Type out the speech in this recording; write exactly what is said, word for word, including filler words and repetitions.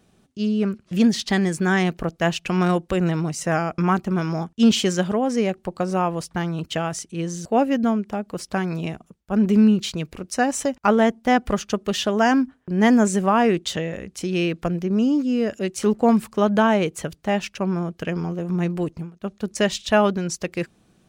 І він ще не знає про те, що ми опинимося, матимемо інші загрози, як показав останній час із ковідом, так, останні пандемічні процеси. Але те, про що пише Лем, не називаючи цієї пандемії, цілком вкладається в те, що ми отримали в майбутньому. Тобто це ще один з таких